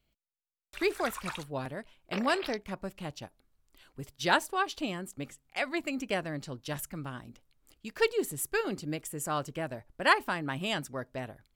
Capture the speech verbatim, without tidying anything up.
three-fourths cup of water, and one-third cup of ketchup. With just washed hands, mix everything together until just combined. You could use a spoon to mix this all together, but I find my hands work better.